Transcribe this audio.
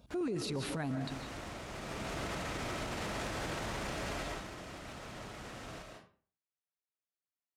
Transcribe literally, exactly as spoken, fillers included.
Who is your friend?